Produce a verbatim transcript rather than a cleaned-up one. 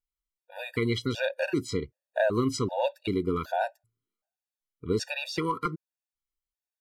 Конечно же, рыцарь, Ланселот или Галахад. Вы, скорее всего,